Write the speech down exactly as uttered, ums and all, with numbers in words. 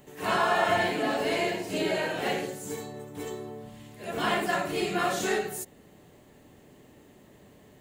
Keiner lebt hier rechts. Gemeinsam Klimaschutz.